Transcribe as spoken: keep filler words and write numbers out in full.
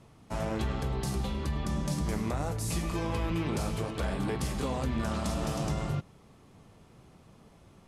Mi ammazzi con la tua pelle di donna.